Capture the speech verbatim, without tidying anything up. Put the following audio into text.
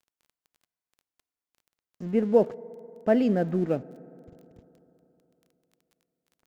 Sberbox, Полина дура.